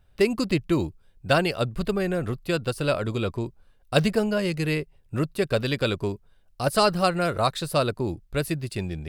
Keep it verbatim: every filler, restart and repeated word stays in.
తెంకుతిట్టు దాని అద్భుతమైన నృత్య దశల అడుగులకు, అధికంగా ఎగిరే నృత్య కదలికలకు, అసాధారణ రాక్షసాలకు ప్రసిద్ధి చెందింది.